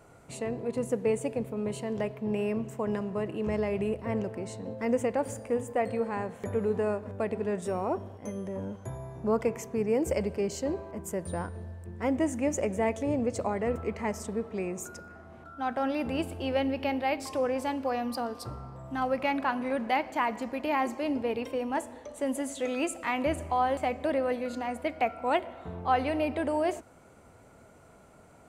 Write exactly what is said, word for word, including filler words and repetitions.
which is the basic information like name, phone number, email I D and location, and the set of skills that you have to do the particular job, and uh, work experience, education, et cetera. And this gives exactly in which order it has to be placed. Not only these, even we can write stories and poems also. Now we can conclude that ChatGPT has been very famous since its release and is all set to revolutionize the tech world. All you need to do is